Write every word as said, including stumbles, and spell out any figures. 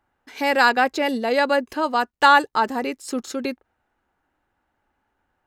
हें रागाचें लयबद्ध वा ताल आधारीत सुटसुटीत